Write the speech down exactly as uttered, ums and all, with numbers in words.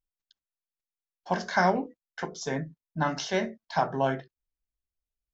Porthcawl, twpsyn, nantlle, tabloid.